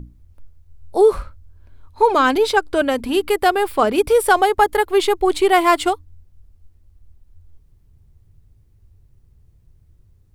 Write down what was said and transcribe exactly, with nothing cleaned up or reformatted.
ઉહ, હું માની શકતો નથી કે તમે ફરીથી સમયપત્રક વિશે પૂછી રહ્યા છો.